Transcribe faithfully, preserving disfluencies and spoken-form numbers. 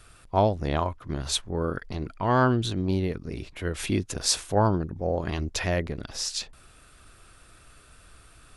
All the alchemists were in arms immediately to refute this formidable antagonist.